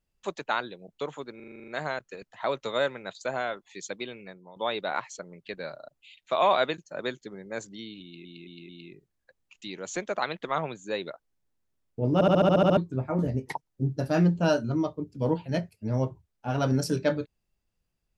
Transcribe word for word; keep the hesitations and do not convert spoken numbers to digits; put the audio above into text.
تتعلم وبترفض انها ت- تحاول تغير من نفسها في سبيل ان الموضوع يبقى احسن من كده. فاه قابلت قابلت من الناس دي كتير. بس انت اتعاملت معاهم ازاي بقى؟ والله كنت بحاول يعني، انت فاهم، انت لما كنت بروح هناك يعني، هو اغلب الناس اللي كانت